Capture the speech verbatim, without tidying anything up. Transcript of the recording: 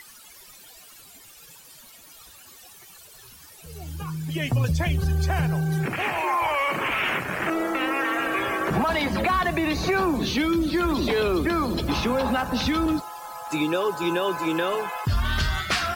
Be able to change the channel. Money's gotta be the shoes. Shoes, shoes, shoes. You sure it's not the shoes? Do you know? Do you know? Do you know?